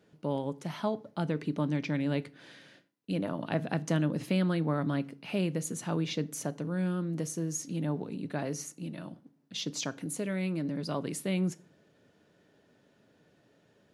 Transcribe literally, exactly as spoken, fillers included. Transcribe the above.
to help other people in their journey. Like, you know, I've, I've done it with family where I'm like, hey, this is how we should set the room. This is, you know, what you guys, you know, should start considering. And there's all these things.